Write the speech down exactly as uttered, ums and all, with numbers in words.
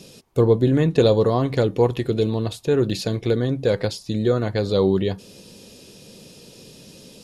Probabilmente lavorò anche al portico del monastero di San Clemente a Castiglione a Casauria.